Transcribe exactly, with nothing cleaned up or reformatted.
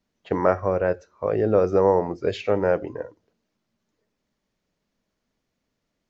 که مهارت‌های لازم آموزش را نبینند.